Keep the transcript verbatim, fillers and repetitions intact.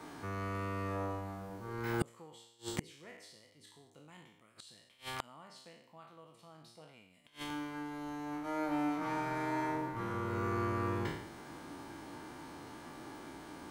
Of course, this red set is called the Mandelbrot set, and I spent quite a lot of time studying it.